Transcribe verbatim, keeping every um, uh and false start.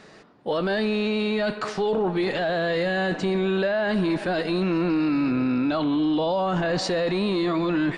ومن يكفر بآيات الله فإن الله سريع الحساب